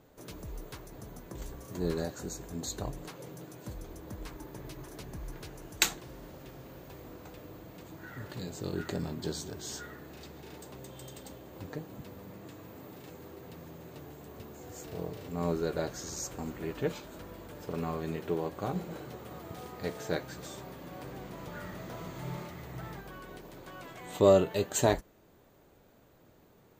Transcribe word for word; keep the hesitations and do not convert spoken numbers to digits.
Relax a second, stop. Okay, so you can adjust this. Okay. So now Z axis is completed. So now we need to work on X axis. For X axis,